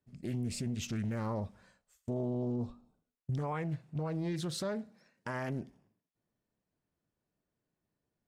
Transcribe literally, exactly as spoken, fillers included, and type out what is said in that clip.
in this industry now for nine, nine years or so. And